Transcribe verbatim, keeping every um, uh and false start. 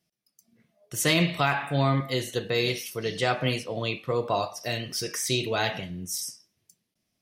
The same platform is the base for the Japanese-only Probox and Succeed wagons.